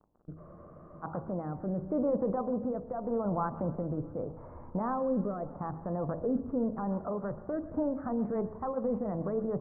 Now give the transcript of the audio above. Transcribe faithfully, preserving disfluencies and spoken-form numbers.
Now from the studios of W P F W in Washington, D C Now we broadcast on over eighteen on over thirteen hundred television and radio